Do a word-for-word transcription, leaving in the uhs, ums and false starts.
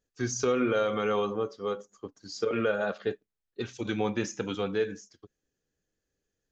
tout seul, là, malheureusement, tu vois, tu te trouves tout seul. Là. Après, il faut demander si tu as besoin d'aide. Si tu-